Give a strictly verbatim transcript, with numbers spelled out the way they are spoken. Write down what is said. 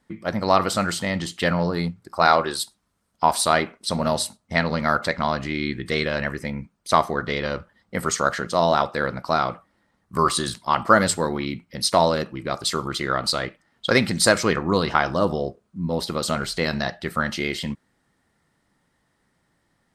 I think a lot of us understand just generally the cloud is offsite, someone else handling our technology, the data and everything, software data, infrastructure, it's all out there in the cloud versus on-premise where we install it. We've got the servers here on site. So I think conceptually at a really high level, most of us understand that differentiation.